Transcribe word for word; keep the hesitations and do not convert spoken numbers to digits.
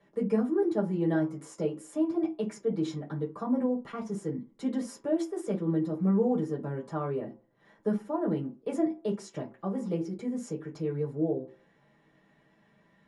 The government of the United States sent an expedition under Commodore Patterson to disperse the settlement of marauders at Barataria. The following is an extract of his letter to the Secretary of War.